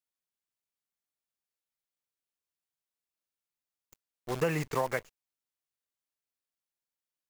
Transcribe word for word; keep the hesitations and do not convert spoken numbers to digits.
Удали трогать.